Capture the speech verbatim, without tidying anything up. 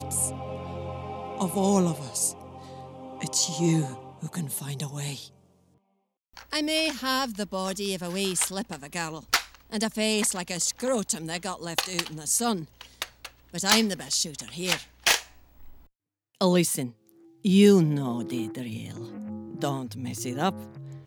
of all of us. It's you who can find a way. I may have the body of a wee slip of a girl, and a face like a scrotum that got left out in the sun, but I'm the best shooter here. Listen, you know the drill. Don't mess it up.